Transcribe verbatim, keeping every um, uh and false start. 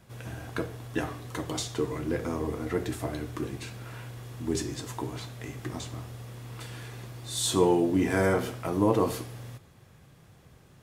cap yeah, capacitor or, or rectifier plate, which is of course a plasma. So we have a lot of